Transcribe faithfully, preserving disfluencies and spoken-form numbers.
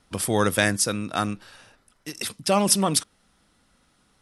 before events, and and Donald sometimes